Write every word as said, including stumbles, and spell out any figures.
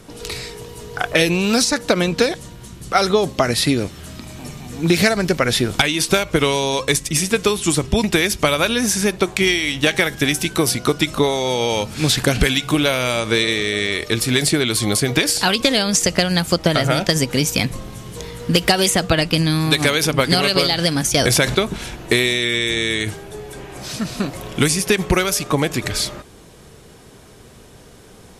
Eh, no exactamente, algo parecido. Ligeramente parecido. Ahí está, pero hiciste todos tus apuntes para darles ese toque ya característico, psicótico, musical. Película de El silencio de los inocentes. Ahorita le vamos a sacar una foto a las Ajá. notas de Cristian. De cabeza para que no, de cabeza para que no, no revelar puedan... demasiado. Exacto. Eh... Lo hiciste en pruebas psicométricas.